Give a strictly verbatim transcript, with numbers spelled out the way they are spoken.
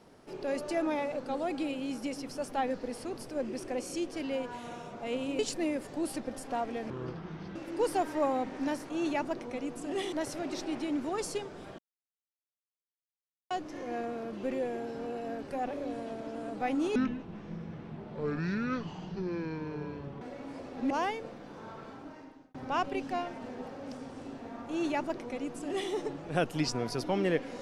То есть тема экологии и здесь и в составе присутствует, без красителей, и личные вкусы представлены. Вкусов у нас и яблоко, корица. На сегодняшний день восемь. Ваниль, орех, лайм, паприка и яблоко, корица. Отлично, вы все вспомнили.